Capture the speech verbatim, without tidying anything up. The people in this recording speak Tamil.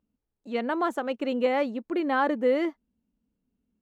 என்னம்மா சமைக்கிறீங்க? இப்படி நாறுது.